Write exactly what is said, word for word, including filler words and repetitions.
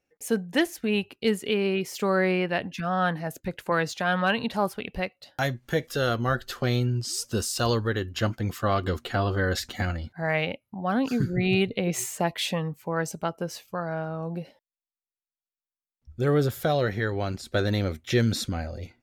So this week is a story that John has picked for us. John, why don't you tell us what you picked? I picked uh, Mark Twain's The Celebrated Jumping Frog of Calaveras County. All right. Why don't you read a section for us about this frog? There was a feller here once by the name of Jim Smiley.